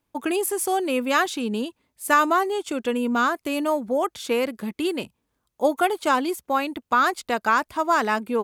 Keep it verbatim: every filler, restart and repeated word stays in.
ઓગણીસસો નેવ્યાશીની સામાન્ય ચૂંટણીમાં તેનો વોટ શેર ઘટીને ઓગણ ચાલીસ પોઇન્ટ પાંચ ટકા થવા લાગ્યો.